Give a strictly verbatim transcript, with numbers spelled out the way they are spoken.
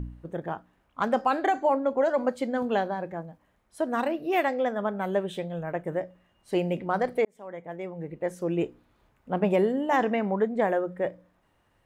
கொடுத்துருக்கா. அந்த பண்ணுற பொண்ணு கூட ரொம்ப சின்னவங்களாக தான் இருக்காங்க. ஸோ நிறைய இடங்களில் இந்த மாதிரி நல்ல விஷயங்கள் நடக்குது. ஸோ இன்றைக்கி மதர் தெரேசாவுடைய கதையை உங்ககிட்ட சொல்லி நம்ம எல்லாருமே முடிஞ்ச அளவுக்கு